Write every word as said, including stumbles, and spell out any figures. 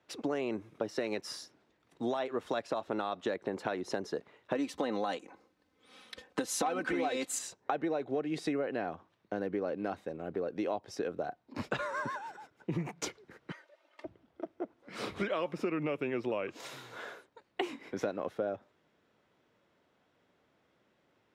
explain by saying it's light reflects off an object and it's how you sense it. How do you explain light? The sun creates... Like, I'd be like, what do you see right now? And they'd be like, nothing. And I'd be like, the opposite of that. The opposite of nothing is light. Is that not fair?